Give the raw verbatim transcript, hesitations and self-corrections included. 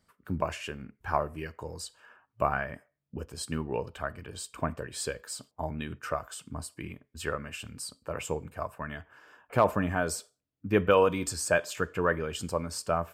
combustion powered vehicles by, with this new rule, the target is twenty thirty-six. All new trucks must be zero emissions that are sold in California. California has the ability to set stricter regulations on this stuff.